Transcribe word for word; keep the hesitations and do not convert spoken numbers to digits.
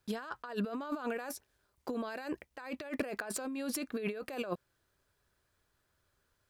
ह्या आल्बमा वांगडाच कुमारान title ट्रॅकाचो music video केलो.